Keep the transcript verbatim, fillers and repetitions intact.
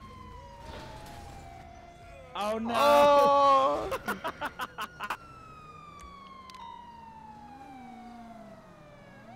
Oh no! Oh.